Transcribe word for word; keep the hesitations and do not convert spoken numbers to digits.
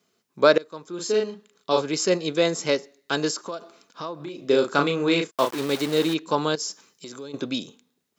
but the confusion of recent events has underscored how big the coming wave of imaginary commerce is going to be.